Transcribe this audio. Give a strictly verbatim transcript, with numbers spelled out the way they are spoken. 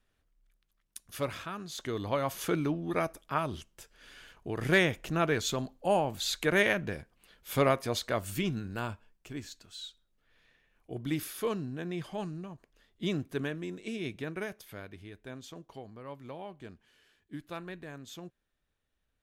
För hans skull har jag förlorat allt och räknar det som avskräde för att jag ska vinna Kristus och bli funnen i honom, inte med min egen rättfärdighet, den som kommer av lagen, utan med den som